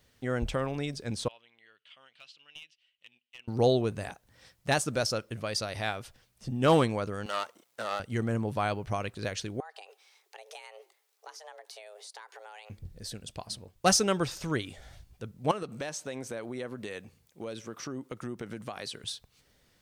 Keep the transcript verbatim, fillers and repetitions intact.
your internal needs and solving your current customer needs, and, and roll with that. That's the best advice I have to knowing whether or not uh, your minimal viable product is actually working. But again, lesson number two, start promoting as soon as possible. Lesson number three, the, one of the best things that we ever did was recruit a group of advisors.